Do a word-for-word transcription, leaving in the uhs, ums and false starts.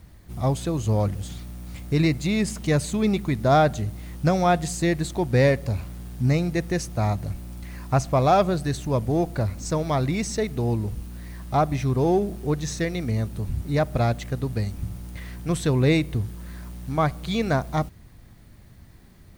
aos seus olhos. Ele diz que a sua iniquidade não há de ser descoberta, nem detestada. As palavras de sua boca são malícia e dolo. Abjurou o discernimento e a prática do bem. No seu leito, maquina a